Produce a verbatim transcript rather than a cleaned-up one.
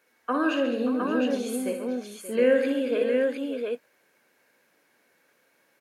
Angeline bondissait, le rire et le rire et